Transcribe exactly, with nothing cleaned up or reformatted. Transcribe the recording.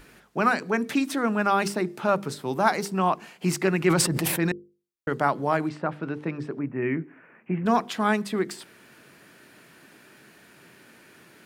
When I, when Peter and when I say purposeful, that is not, he's going to give us a definitive answer about why we suffer the things that we do. He's not trying to explain